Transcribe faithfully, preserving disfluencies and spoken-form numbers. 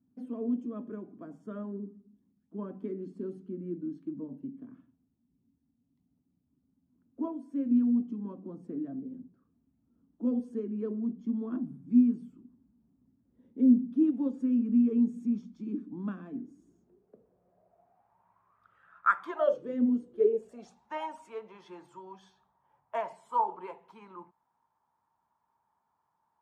sua última preocupação com aqueles seus queridos que vão ficar? Qual seria o último aconselhamento? Qual seria o último aviso? Em que você iria insistir mais? Aqui nós vemos que a insistência de Jesus é sobre aquilo